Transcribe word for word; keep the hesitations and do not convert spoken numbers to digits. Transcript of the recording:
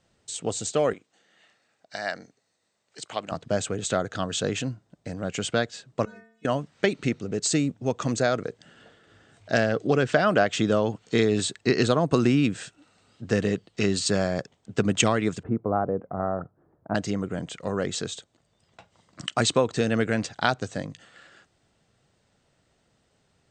What's the story? Um, it's probably not the best way to start a conversation in retrospect, but, you know, bait people a bit, see what comes out of it. Uh, what I found actually, though, is is I don't believe that it is uh, the majority of the people at it are anti-immigrant or racist. I spoke to an immigrant at the thing.